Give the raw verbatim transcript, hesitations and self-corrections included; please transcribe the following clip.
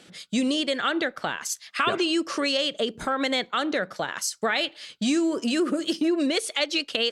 You need an underclass. How yeah. do you create a permanent underclass, right? You you you miseducate